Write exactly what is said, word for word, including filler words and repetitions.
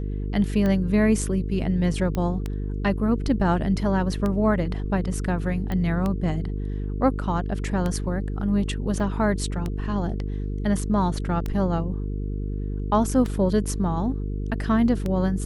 and feeling very sleepy and miserable, I groped about until I was rewarded by discovering a narrow bed, or cot of trellis work on which was a hard straw pallet and a small straw pillow. Also folded small, a kind of woolen